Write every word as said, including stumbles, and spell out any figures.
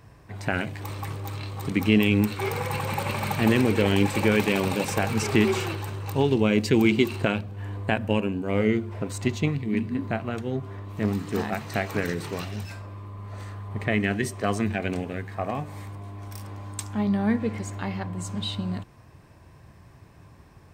Tack, the beginning, and then we're going to go down with our satin stitch all the way till we hit that, that bottom row of stitching. We hit that level, then we'll do a back tack there as well. Okay, now this doesn't have an auto cut off. I know, because I have this machine at